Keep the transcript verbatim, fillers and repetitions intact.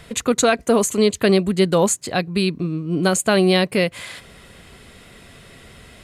Čo ak toho slniečka nebude dosť, ak by nastali nejaké